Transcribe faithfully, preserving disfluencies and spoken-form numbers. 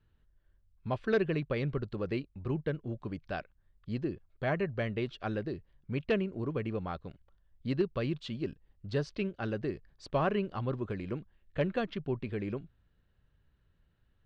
மஃப்ளர்களை பயன்படுத்துவதை புரூட்டன் ஊக்குவித்தார், இது padded bandage அல்லது மிட்டனின் ஒரு வடிவமாகும், இது பயிற்சியில் ஜஸ்டிங் அல்லது ஸ்பார்ரிங் அமர்வுகளிலும் கண்காட்சி போட்டிகளிலும்.